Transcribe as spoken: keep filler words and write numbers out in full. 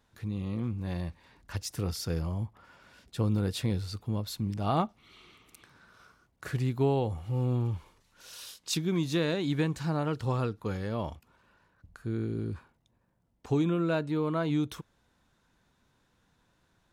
그님, 네, 같이 들었어요. 좋은 노래 청해 주셔서 고맙습니다. 그리고 어, 지금 이제 이벤트 하나를 더 할 거예요. 그 보이는 라디오나 유튜브